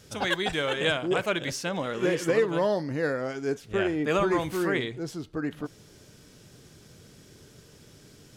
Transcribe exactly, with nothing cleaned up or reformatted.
That's the way we do it, yeah. yeah. I thought it'd be similar at least. They, they roam bit. here. It's pretty. Yeah. They let pretty roam free. free. This is pretty free.